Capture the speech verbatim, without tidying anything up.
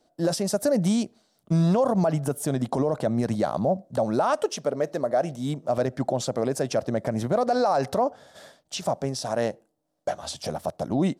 la sensazione di normalizzazione di coloro che ammiriamo, da un lato ci permette magari di avere più consapevolezza di certi meccanismi, però dall'altro ci fa pensare, beh, ma se ce l'ha fatta lui,